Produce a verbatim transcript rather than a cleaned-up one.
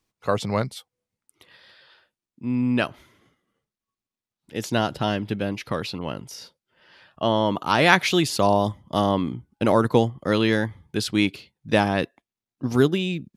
Carson Wentz? No. It's not time to bench Carson Wentz. Um, I actually saw um, an article earlier this week that really